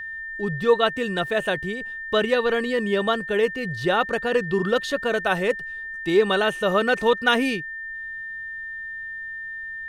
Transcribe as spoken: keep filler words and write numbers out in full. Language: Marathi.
उद्योगातील नफ्यासाठी पर्यावरणीय नियमांकडे ते ज्या प्रकारे दुर्लक्ष करत आहेत ते मला सहनच होत नाही.